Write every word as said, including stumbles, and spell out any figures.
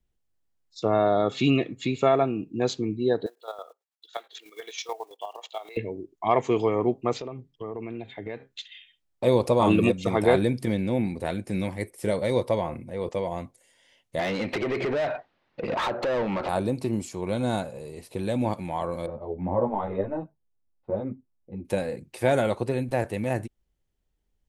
ففي في فعلا ناس من ديت انت دخلت في مجال الشغل وتعرفت عليها وعرفوا يغيروك مثلا، يغيروا منك حاجات، ايوه طبعا يا علموك في ابني، حاجات. اتعلمت منهم اتعلمت منهم حاجات كتير قوي. ايوه طبعا، ايوه طبعا. يعني انت كده كده حتى لو ما اتعلمتش من الشغلانه اسكيلا مع... مع- او مهاره معينه، فاهم؟ انت كفايه العلاقات اللي انت هتعملها دي